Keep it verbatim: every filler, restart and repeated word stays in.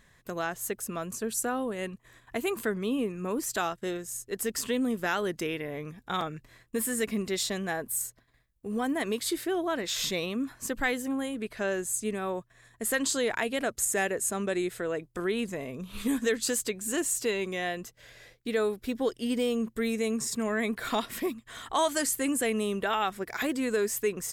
the last six months or so. And I think for me, most off, it was, it's extremely validating. Um, this is a condition that's one that makes you feel a lot of shame, surprisingly, because, you know, essentially I get upset at somebody for like breathing. You know, they're just existing, and, you know, people eating, breathing, snoring, coughing, all of those things I named off. Like, I do those things